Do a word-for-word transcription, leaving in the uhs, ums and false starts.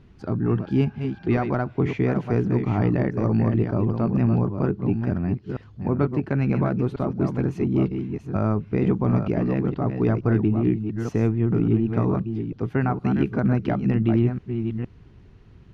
Upload किए। तो यहाँ पर आपको शेयर, फेसबुक, हाईलाइट और मोर लिखा होगा, तो आपने मोर पर क्लिक करना है। मोर पर क्लिक करने के बाद दोस्तों आपको इस तरह से ये पेज ओपन होकर आ जाएगा। तो आपको यहाँ पर डिलीट सेव वीडियो ये लिखा होगा। तो फ्रेंड आपने ये करना है कि आपने डिलीट